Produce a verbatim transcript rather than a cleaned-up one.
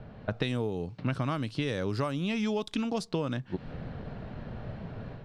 Tem o... Como é que é o nome aqui? É o joinha e o outro que não gostou, né?